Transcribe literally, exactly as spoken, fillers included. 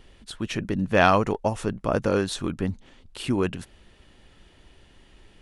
which had been vowed or offered by those who had been cured of